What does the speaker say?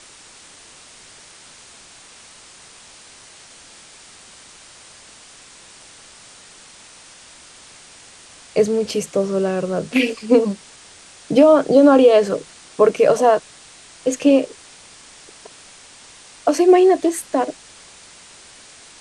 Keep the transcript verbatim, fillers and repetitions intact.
Es muy chistoso, la verdad. Yo, yo no haría eso, porque, o sea, es que, o sea, imagínate estar